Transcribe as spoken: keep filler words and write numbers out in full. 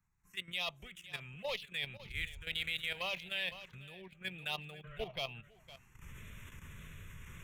с необычным, мощным и, что не менее важно, нужным нам ноутбуком.